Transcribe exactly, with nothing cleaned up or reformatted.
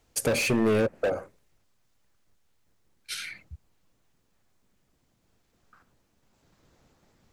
sta scimmietta.